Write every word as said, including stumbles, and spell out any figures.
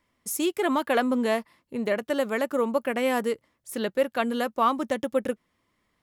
சீக்கிரமா கிளம்புங்க, இந்த இடத்துல விளக்கு ரொம்ப கிடையாது, சில பேர் கண்ணுல பாம்பு தட்டுப்பட்டு